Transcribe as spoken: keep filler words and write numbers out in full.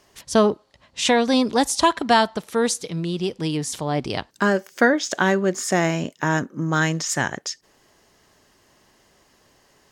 So Charlene, let's talk about the first immediately useful idea. Uh, first, I would say uh, mindset.